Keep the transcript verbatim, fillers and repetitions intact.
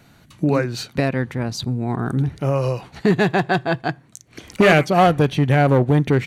was... Better dress warm. Oh. Yeah, it's odd that you'd have a winter